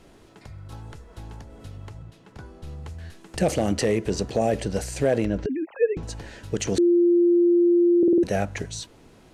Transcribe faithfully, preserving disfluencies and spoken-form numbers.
Teflon tape is applied to the threading of the new fittings, which will adapters.